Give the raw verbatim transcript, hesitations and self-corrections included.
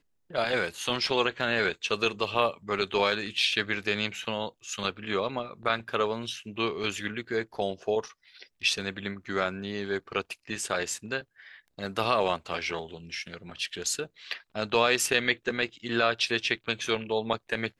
Ya evet, sonuç olarak hani evet, çadır daha böyle doğayla iç içe bir deneyim sunu- sunabiliyor ama ben karavanın sunduğu özgürlük ve konfor, işte ne bileyim güvenliği ve pratikliği sayesinde yani daha avantajlı olduğunu düşünüyorum açıkçası. Yani doğayı sevmek demek illa çile çekmek zorunda olmak demek